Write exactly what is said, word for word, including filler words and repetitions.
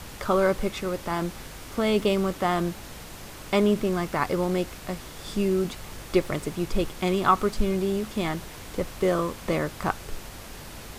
color a picture with them, play a game with them, anything like that. It will make a huge difference if you take any opportunity you can to fill their cup.